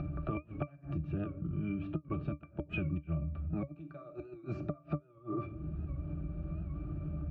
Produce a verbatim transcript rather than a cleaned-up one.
to w praktyce w stu procentach poprzedni rząd. No, kilka spraw